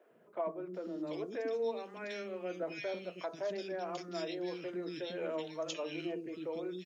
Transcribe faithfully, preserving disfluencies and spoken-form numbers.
کابل ته ننوتی و، هماغه دفتر د قطر بیا هم نارې وهلې او غږونه یې پرې کول